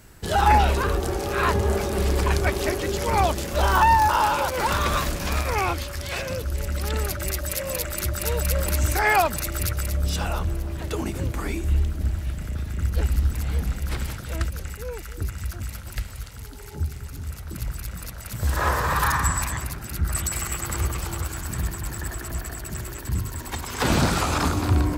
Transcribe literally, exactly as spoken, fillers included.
I can't get you out! Sam! Shut up. Don't even breathe.